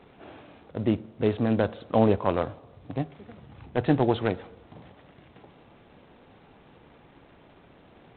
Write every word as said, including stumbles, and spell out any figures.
a deep basement that's only a color. Okay? That tempo was great.